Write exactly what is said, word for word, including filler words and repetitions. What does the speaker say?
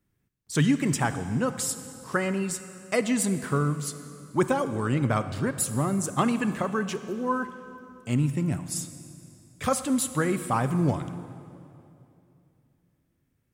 So you can tackle nooks, crannies, edges, and curves without worrying about drips, runs, uneven coverage, or anything else. Custom Spray five in one.